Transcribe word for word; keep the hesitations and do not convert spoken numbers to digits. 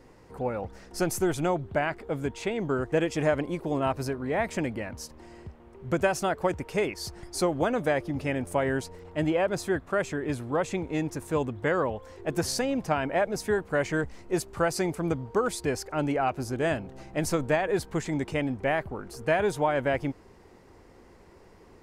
coil, since there's no back of the chamber that it should have an equal and opposite reaction against. But that's not quite the case. So when a vacuum cannon fires and the atmospheric pressure is rushing in to fill the barrel, at the same time atmospheric pressure is pressing from the burst disc on the opposite end. And so that is pushing the cannon backwards. That is why a vacuum